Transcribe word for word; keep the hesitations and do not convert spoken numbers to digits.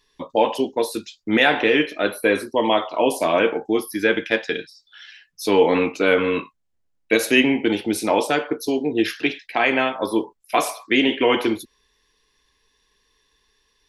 Porto kostet mehr Geld als der Supermarkt außerhalb, obwohl es dieselbe Kette ist. So, und ähm, deswegen bin ich ein bisschen außerhalb gezogen. Hier spricht keiner, also fast wenig Leute im